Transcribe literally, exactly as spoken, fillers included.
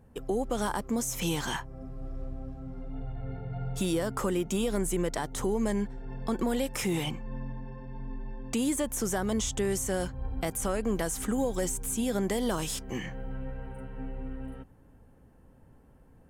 die obere Atmosphäre. Hier kollidieren sie mit Atomen und Molekülen. Diese Zusammenstöße erzeugen das fluoreszierende Leuchten.